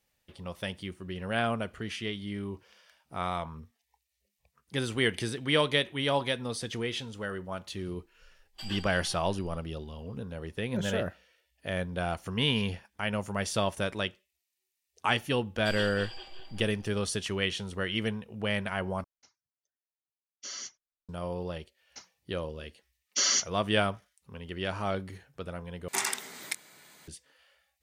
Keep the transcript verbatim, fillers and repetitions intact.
you know, thank you for being around. I appreciate you. Um, because it's weird because we all get we all get in those situations where we want to be by ourselves. We want to be alone and everything. And oh, then sure. it, and uh, for me, I know for myself that like I feel better getting through those situations where even when I want to know, like, yo, like, I love you. I'm gonna give you a hug, but then I'm gonna go.